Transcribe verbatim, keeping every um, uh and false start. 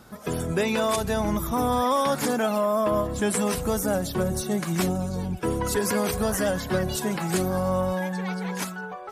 به یاد اون خاطره ها چه زود گذشت بچگیام، چه زود گذشت بچگیام.